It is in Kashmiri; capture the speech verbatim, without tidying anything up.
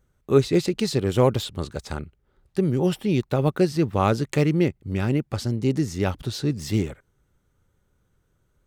أسۍ ٲسۍ أکس ریزورٹس منٛز گژھان تہٕ مےٚ اوس نہٕ یہ توقع ز وازٕ کرِ مےٚ میانِہ پسندیدٕ ضیافتہٕ سۭتۍ زیر ۔